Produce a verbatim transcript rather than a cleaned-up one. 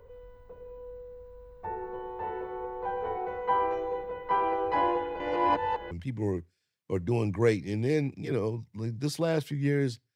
And people are, are doing great. And then, you know, like this last few years,